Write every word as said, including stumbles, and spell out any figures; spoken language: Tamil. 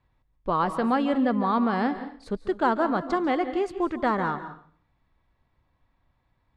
பாசமா இருந்த மாமன் சொத்துக்காக மச்சான் மேல கேஸ் போட்டுட்டாரா?